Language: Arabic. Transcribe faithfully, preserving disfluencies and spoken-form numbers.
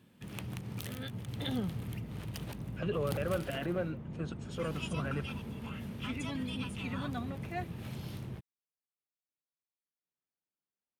هو تقريبا تقريبا في في سرعة الصوت غالبا. 기름은 기름은 넉넉해?